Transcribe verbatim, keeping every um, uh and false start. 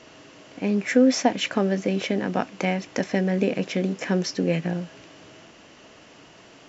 and through such conversations about death the family actually comes together